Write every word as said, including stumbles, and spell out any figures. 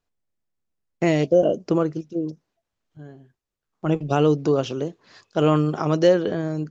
হ্যাঁ, এটা তোমার কিন্তু হ্যাঁ, অনেক ভালো উদ্যোগ আসলে। কারণ আমাদের